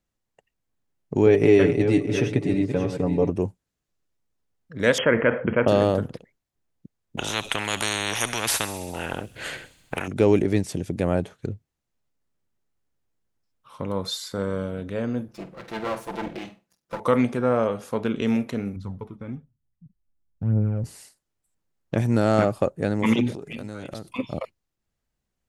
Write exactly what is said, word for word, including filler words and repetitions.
وايه إيدي شركة ايديتا مثلا برضو. اللي هي الشركات بتاعت اه الانترتينمنت. بالظبط، هما بيحبوا اصلا آه، الجو الايفنتس اللي في الجامعات وكده. خلاص آه، جامد. يبقى كده فاضل ايه؟ فكرني كده، فاضل ايه ممكن نظبطه تاني؟ آه. احنا احنا خ... يعني مين المفروض مين يعني كويس آه، آه،